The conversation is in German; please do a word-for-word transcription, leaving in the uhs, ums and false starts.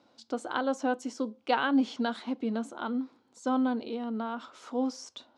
Das alles hört sich so gar nicht nach Happiness an, sondern eher nach Frust.